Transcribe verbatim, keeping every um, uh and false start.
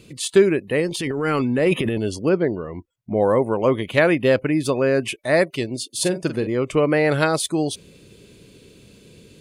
student dancing around naked in his living room. Moreover, Logan County deputies allege Adkins sent the video to a Mann High School